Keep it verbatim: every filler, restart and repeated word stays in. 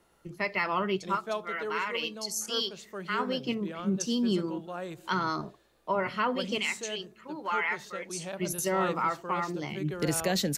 In fact, I've already talked to her about it to see how we can continue uh, or how we can actually improve our efforts to preserve our farmland. The discussions